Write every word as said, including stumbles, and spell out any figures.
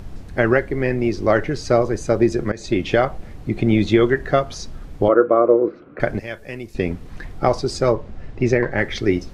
I recommend these larger cells. I sell these at my seed shop. You can use yogurt cups, water bottles, cut in half, anything. I also sell, these are actually